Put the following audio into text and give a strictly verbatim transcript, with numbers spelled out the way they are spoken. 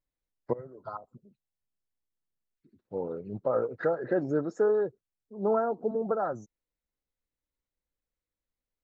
Foi rápido. Foi. Não parou. Quer quer dizer, você não é como um Brasil.